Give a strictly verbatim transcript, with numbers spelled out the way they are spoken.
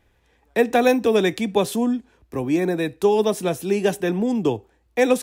El talento del equipo azul proviene de todas las ligas del mundo, en los